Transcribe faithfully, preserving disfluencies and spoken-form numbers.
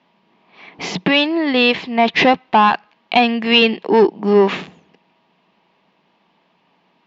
Springleaf Nature Park and Greenwood Grove.